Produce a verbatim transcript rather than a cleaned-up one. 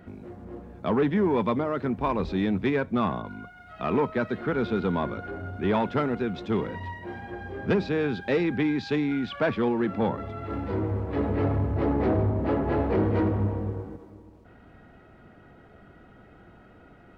A review of American policy in Vietnam. A look at the criticism of it, the alternatives to it. This is A B C Special Report.